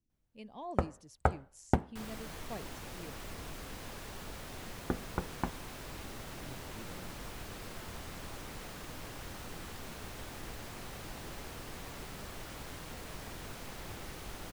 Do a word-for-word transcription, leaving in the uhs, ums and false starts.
In all these disputes, he never quite yielded.